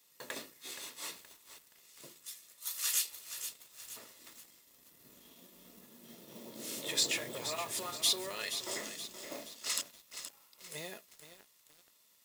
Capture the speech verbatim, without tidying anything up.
Just check the half lap's all right. Yeah.